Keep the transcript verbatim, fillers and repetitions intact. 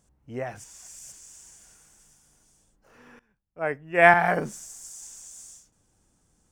yes like yes